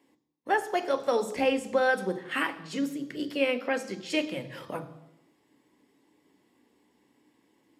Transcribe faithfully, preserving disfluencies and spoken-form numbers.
Let's wake up those taste buds with hot, juicy pecan-crusted chicken or